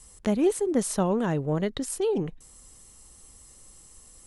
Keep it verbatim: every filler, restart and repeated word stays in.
That isn't the song I wanted to sing.